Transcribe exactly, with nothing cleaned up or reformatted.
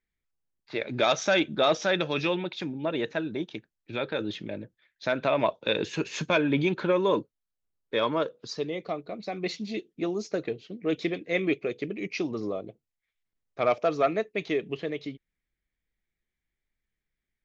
Ya Galatasaray, Galatasaray'da hoca olmak için bunlar yeterli değil ki. Güzel kardeşim yani. Sen tamam e, Sü- Süper Lig'in kralı ol. E ama seneye kankam sen beşinci yıldız takıyorsun. Rakibin en büyük rakibin üç yıldızlı hali. Taraftar zannetme ki bu seneki